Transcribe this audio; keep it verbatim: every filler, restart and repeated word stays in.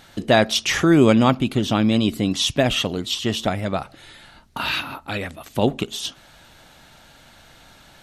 That's true, and not because I'm anything special. It's just I have a, uh, I have a focus.